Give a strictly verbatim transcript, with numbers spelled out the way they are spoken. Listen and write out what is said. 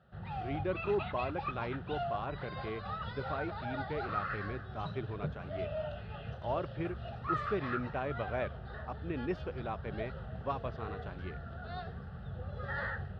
Reader کو بالک line کو پار کر کے دفاعی ٹیم کے علاقے میں داخل ہونا چاہیے اور پھر اس سے نمٹائے بغیر اپنے نصف علاقے میں واپس آنا چاہیے۔